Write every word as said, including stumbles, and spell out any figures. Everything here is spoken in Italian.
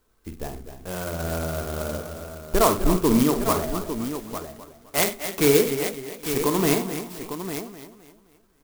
il tempo. Uh, però il punto mio qual è? È che secondo me, secondo me